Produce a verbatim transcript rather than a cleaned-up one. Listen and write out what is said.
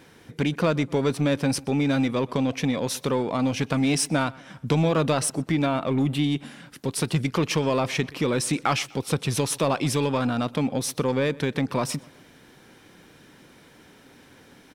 Príklady, povedzme, ten spomínaný Veľkonočný ostrov, áno, že tá miestna domorodá skupina ľudí v podstate vyklčovala všetky lesy, až v podstate zostala izolovaná na tom ostrove. To je ten klasický